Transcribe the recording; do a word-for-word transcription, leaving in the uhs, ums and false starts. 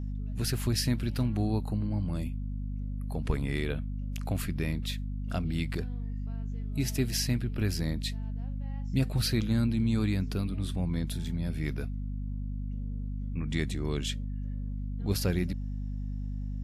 Você foi sempre tão boa como uma mãe, companheira, confidente, amiga, e esteve sempre presente, me aconselhando e me orientando nos momentos de minha vida. No dia de hoje, gostaria de